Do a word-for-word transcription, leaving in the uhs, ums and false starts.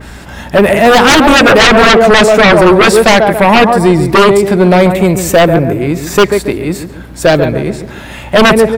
And, and the idea that L D L cholesterol is a risk factor for heart disease dates to the nineteen seventies, sixties, seventies. And it's